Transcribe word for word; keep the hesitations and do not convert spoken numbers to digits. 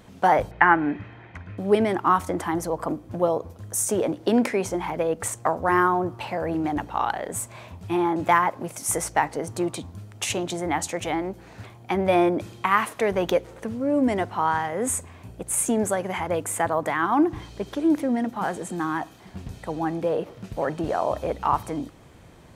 But um, women oftentimes will, come, will see an increase in headaches around perimenopause, and that we suspect is due to changes in estrogen. And then after they get through menopause, it seems like the headaches settle down, but getting through menopause is not a one-day ordeal. It often